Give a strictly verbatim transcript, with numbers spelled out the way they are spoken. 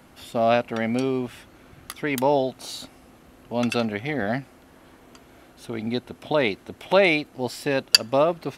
So I'll have to remove three bolts. One's under here, so we can get the plate. The plate will sit above the